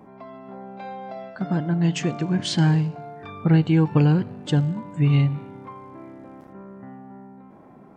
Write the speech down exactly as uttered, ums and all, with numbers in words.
Các bạn đang nghe chuyện từ website radio plus chấm vn.